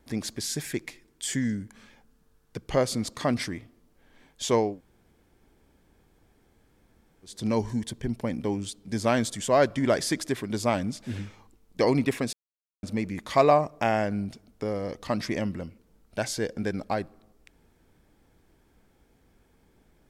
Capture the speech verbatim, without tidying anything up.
something specific to the person's country. So it's to know who to pinpoint those designs to. So I do like six different designs. Mm-hmm. The only difference is maybe color and the country emblem. That's it. And then I